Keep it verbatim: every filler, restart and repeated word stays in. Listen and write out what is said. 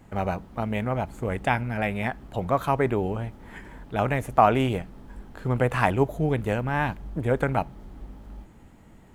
มาแบบมาเม้นว่าแบบสวยจังอะไรเงี้ยผมก็เข้าไปดูแล้วในสตอรี่อ่ะคือมันไปถ่ายรูปคู่กันเยอะมากเยอะจนแบบ